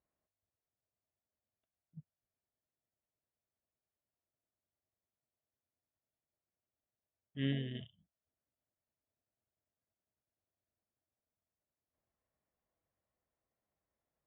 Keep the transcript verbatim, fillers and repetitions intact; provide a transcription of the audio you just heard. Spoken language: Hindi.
हुँ।